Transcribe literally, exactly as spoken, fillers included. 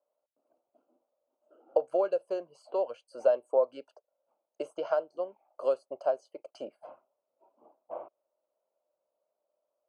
Obwohl der Film historisch zu sein vorgibt, ist die Handlung größtenteils fiktiv.